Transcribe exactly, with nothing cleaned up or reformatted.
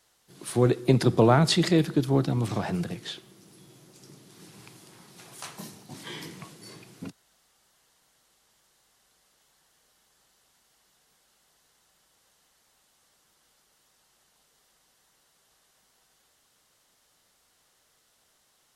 Voor de interpellatie geef ik het woord aan mevrouw Hendricks.